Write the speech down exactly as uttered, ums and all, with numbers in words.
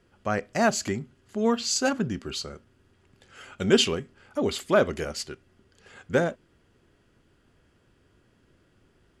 by asking for seventy percent. Initially, I was flabbergasted. That